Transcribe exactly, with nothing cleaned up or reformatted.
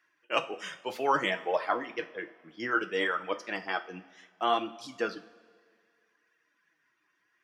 know, beforehand. Well, how are you getting from here to there, and what's going to happen? Um, he does it